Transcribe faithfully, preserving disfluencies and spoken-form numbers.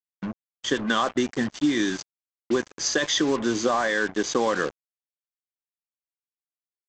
should not be confused with sexual desire disorder.